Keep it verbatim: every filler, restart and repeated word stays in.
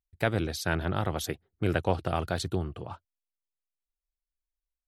Kävellessään hän arvasi, miltä kohta alkaisi tuntua.